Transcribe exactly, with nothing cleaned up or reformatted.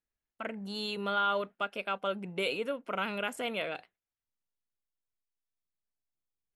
pergi melaut pakai kapal gede gitu pernah ngerasain nggak Kak?